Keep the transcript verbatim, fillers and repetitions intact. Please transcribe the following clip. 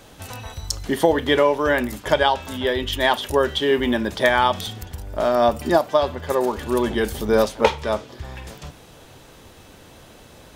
Before we get over and cut out the uh, inch and a half square tubing and the tabs, uh, yeah, plasma cutter works really good for this. But uh,